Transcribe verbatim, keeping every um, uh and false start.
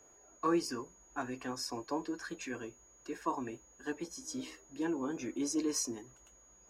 Oizo avec un son tantôt trituré, déformé, répétitif, bien loin du ezelesnen.